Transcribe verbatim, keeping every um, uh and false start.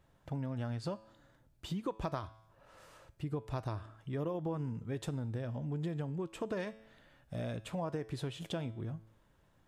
대통령을 향해서 비겁하다, 비겁하다 여러 번 외쳤는데요. 문재인 정부 초대 청와대 비서실장이고요.